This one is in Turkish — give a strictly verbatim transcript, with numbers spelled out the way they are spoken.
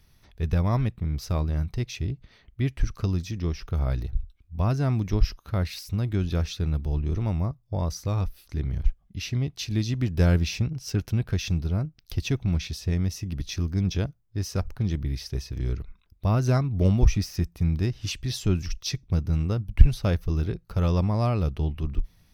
Ve devam etmemi sağlayan tek şey bir tür kalıcı coşku hali. Bazen bu coşku karşısında gözyaşlarına boğuluyorum ama o asla hafiflemiyor. İşimi çileci bir dervişin sırtını kaşındıran keçe kumaşı sevmesi gibi çılgınca ve sapkınca bir hisle seviyorum. Bazen bomboş hissettiğimde hiçbir sözcük çıkmadığında bütün sayfaları karalamalarla doldurduk